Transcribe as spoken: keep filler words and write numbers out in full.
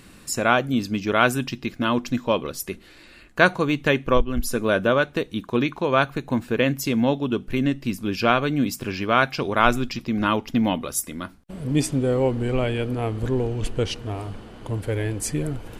saradnji između različitih naučnih oblasti. Kako vi taj problem sagledavate i koliko ovakve konferencije mogu doprineti izbližavanju istraživača u različitim naučnim oblastima? Mislim da je ovo bila jedna vrlo uspešna konferencija